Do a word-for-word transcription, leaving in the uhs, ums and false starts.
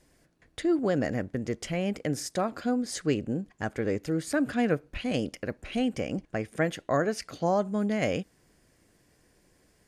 Two women have been detained in Stockholm, Sweden, after they threw some kind of paint at a painting by French artist Claude Monet.